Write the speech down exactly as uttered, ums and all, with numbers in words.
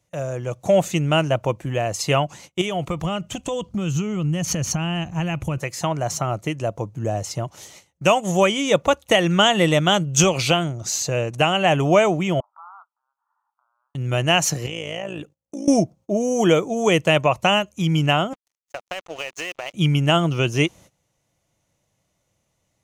euh, le confinement de la population et on peut prendre toute autre mesure nécessaire à la protection de la santé de la population. Donc, vous voyez, il n'y a pas tellement l'élément d'urgence. Dans la loi, oui, on parle d'une menace réelle ou, ou le ou est importante, imminente. Certains pourraient dire, bien, imminente veut dire